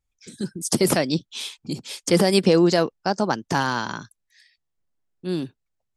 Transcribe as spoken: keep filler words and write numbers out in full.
재산이. 재산이 배우자가 더 많다. 음,